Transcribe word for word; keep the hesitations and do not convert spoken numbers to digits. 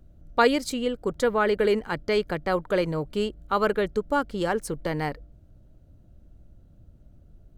பயிற்சியில் குற்றவாளிகளின் அட்டை கட்அவுட்களை நோக்கி அவர்கள் துப்பாக்கியால் சுட்டனர்.